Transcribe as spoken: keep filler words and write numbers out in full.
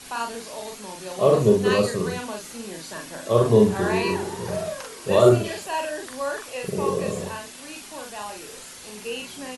father's Oldsmobile. Well, now your grandma's senior center. All right. The senior center's work is focused on three core values: engagement,